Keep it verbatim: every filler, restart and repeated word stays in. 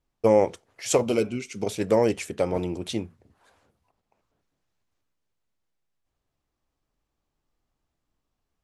Dans- tu sors de la douche, tu brosses les dents et tu fais ta morning routine.